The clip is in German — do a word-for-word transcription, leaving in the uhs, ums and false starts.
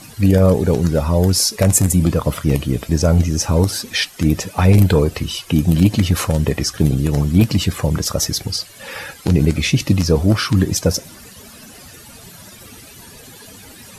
wir oder unser Haus ganz sensibel darauf reagiert. Wir sagen, dieses Haus steht eindeutig gegen jegliche Form der Diskriminierung, jegliche Form des Rassismus. Und in der Geschichte dieser Hochschule ist das